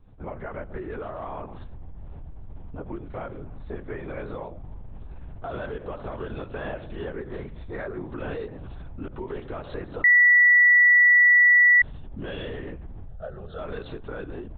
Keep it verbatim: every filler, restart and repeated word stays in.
Donc j'avais payé la rente. La bout de femme, c'est fait une raison. Elle n'avait pas servi le notaire, puis il avait bien quitté à l'ouvrir. Ne pouvait casser ça. Mais elle nous a laissé traîner.